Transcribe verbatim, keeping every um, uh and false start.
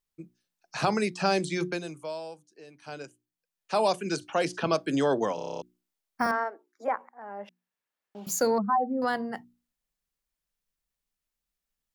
how many times you've been involved in kind of, how often does price come up in your world? Um, yeah. Uh, so hi, everyone.